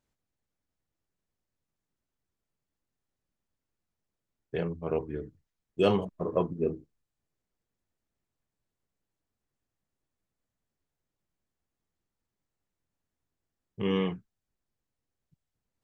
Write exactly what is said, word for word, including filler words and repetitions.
يا نهار ابيض. يا نهار ابيض. امم.